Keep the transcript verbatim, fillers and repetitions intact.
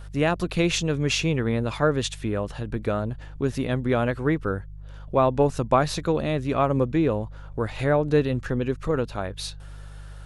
The application of machinery in the harvest field had begun with the embryonic reaper, while both the bicycle and the automobile were heralded in primitive prototypes.